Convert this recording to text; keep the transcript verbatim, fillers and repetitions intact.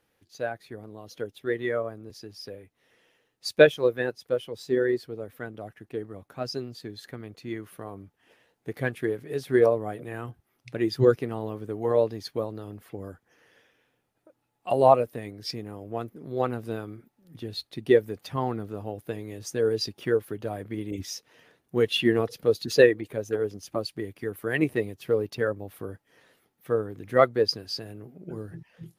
Sachs here on Lost Arts Radio, and this is a special event, special series with our friend Doctor Gabriel Cousens, who's coming to you from the country of Israel right now, but he's working all over the world. He's well known for a lot of things. You know, one one of them, just to give the tone of the whole thing, is there is a cure for diabetes, which you're not supposed to say because there isn't supposed to be a cure for anything. It's really terrible for for the drug business, and we're